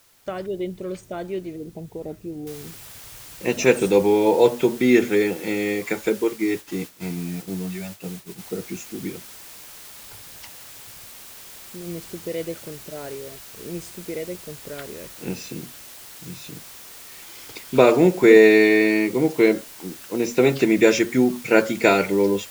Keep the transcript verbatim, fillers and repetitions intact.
stadio dentro lo stadio diventa ancora più E certo, dopo otto birre e caffè Borghetti, eh, uno diventa ancora più stupido. non mi stupirei del contrario, ecco. Mi stupirei del contrario, ecco. Eh sì, eh sì. Bah, comunque, comunque, onestamente mi piace più praticarlo lo